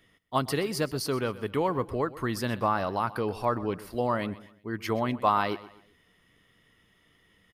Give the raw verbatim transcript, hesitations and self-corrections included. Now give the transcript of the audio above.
On today's episode of The Door Report, presented by Alaco Hardwood Flooring, we're joined by